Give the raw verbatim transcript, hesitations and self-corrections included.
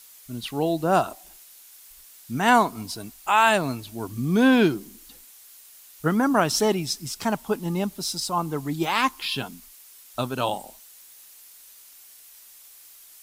when it's rolled up. Mountains and islands were moved. Remember, I said he's, he's kind of putting an emphasis on the reaction of it all.